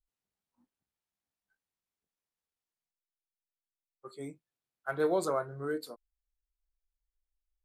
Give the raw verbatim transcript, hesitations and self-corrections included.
Okay, and there was our numerator.